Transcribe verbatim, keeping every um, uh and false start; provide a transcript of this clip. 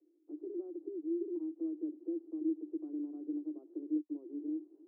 अखिल भारतीय हिंदू महासभा के अध्यक्ष स्वामी सत्यपाणी महाराज हमारे साथ बात करने के लिए मौजूद हैं।